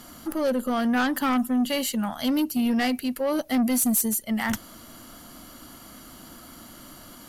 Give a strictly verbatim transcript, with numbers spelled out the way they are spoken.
political and non-confrontational, aiming to unite people and businesses in action.